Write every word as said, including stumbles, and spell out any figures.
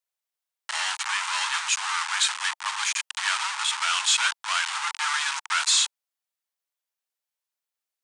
All three volumes were recently published together as a bound set by Libertarian Press.